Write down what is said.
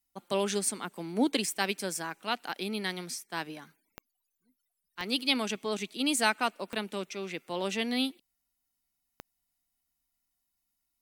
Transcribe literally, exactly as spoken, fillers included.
položil som ako múdry staviteľ základ a iný na ňom stavia. A nik nemôže položiť iný základ, okrem toho, čo už je položený.